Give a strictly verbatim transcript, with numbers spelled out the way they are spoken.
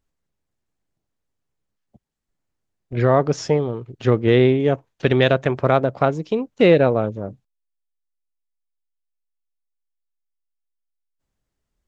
Jogo sim, mano. Joguei a primeira temporada quase que inteira lá já.